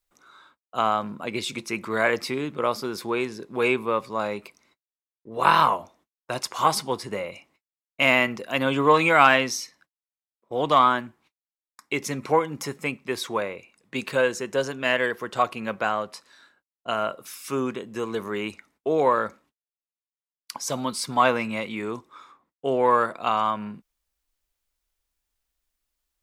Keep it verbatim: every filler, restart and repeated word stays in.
um, I guess you could say gratitude, but also this ways wave of like, wow, that's possible today. And I know you're rolling your eyes. Hold on. It's important to think this way because it doesn't matter if we're talking about uh, food delivery or someone smiling at you or um,